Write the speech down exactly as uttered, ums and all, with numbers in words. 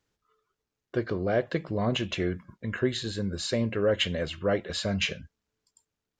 The galactic longitude increases in the same direction as right ascension.